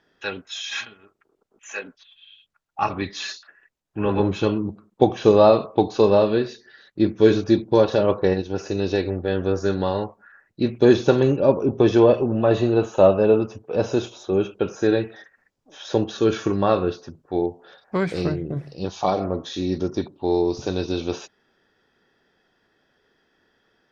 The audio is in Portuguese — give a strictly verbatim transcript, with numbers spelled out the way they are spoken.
certos, certos hábitos que não vamos cham- pouco, saudáveis, pouco saudáveis e depois do tipo achar, ok, as vacinas é que me vêm fazer mal. E depois também, oh, e depois eu- o mais engraçado era do tipo, essas pessoas parecerem são pessoas formadas tipo Pois, pois, em, pois. em fármacos e do tipo cenas das vacinas.